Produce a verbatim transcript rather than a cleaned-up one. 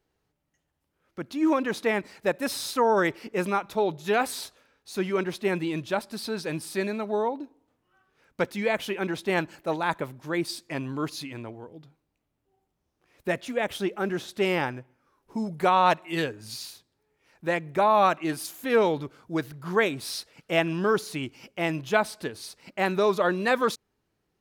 But do you understand that this story is not told just so you understand the injustices and sin in the world? But do you actually understand the lack of grace and mercy in the world? That you actually understand who God is. That God is filled with grace and mercy and justice. And those are never